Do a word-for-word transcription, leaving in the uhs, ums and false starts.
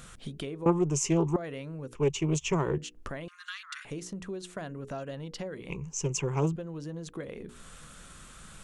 He gave over the sealed writing with which he was charged, praying the night to hasten to his friend without any tarrying, since her husband was in his grave.